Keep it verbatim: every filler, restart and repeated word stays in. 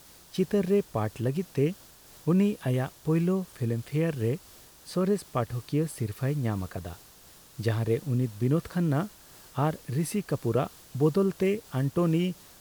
ᱪᱤᱛᱟᱹᱨ ᱨᱮ ᱯᱟᱴᱷ ᱞᱟᱹᱜᱤᱫᱛᱮ ᱩᱱᱤ ᱟᱭᱟᱜ ᱯᱳᱭᱞᱳ ᱯᱷᱤᱞᱢᱯᱷᱮᱭᱟᱨ ᱨᱮ ᱥᱚᱨᱮᱥ ᱯᱟᱴᱷᱚᱠᱤᱭᱟᱹ ᱥᱤᱨᱯᱟᱹᱭ ᱧᱟᱢ ᱟᱠᱟᱫᱟ, ᱡᱟᱦᱟᱸᱨᱮ ᱩᱱᱤ ᱵᱤᱱᱳᱫ ᱠᱷᱟᱱᱱᱟ ᱟᱨ ᱨᱤᱥᱤ ᱠᱟᱯᱩᱨᱟᱜ ᱵᱚᱫᱚᱞ ᱛᱮ ᱟᱱᱴᱚᱱᱤ